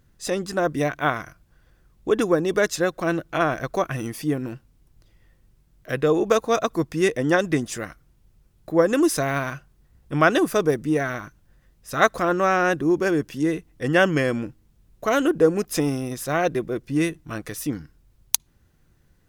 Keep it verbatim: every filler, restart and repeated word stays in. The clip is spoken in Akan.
hyɛngyinabea a wode w'ani bɛkyerɛ kwan a ɛkɔ ahemfie no. Ɛda wobɛkɔ akɔpie ɛnyan denkyira. Kɔ w'anim saa, mma ne mfa baabiara. Saa kwan no ara de wobɛbɛpie ɛnyan maa mu. Kwan no da mu tee saa de bɛpie Mankasim.